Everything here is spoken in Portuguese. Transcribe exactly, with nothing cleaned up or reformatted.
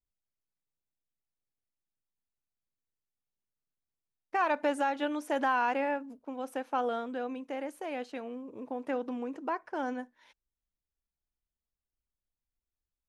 Cara, apesar de eu não ser da área, com você falando, eu me interessei. Achei um, um conteúdo muito bacana.